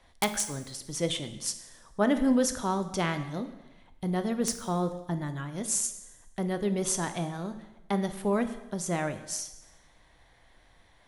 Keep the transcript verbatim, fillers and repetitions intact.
excellent dispositions, one of whom was called Daniel, another was called Ananias, another Misael, and the fourth Azarias.